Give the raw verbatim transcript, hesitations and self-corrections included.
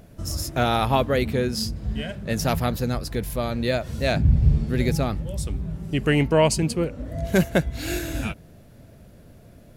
Uh, Heartbreakers yeah. in Southampton. That was good fun. Yeah, yeah, really good time. Awesome. You bringing brass into it?